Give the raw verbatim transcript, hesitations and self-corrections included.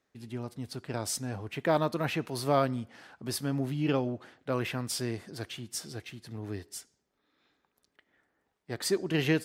jít dělat něco krásného. Čeká na to naše pozvání, aby jsme mu vírou dali šanci začít, začít mluvit. Jak si udržet